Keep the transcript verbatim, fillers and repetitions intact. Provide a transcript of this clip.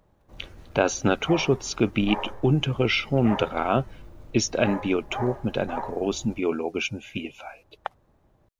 Das Naturschutzgebiet Untere Schondra ist ein Biotop mit einer großen biologischen Vielfalt.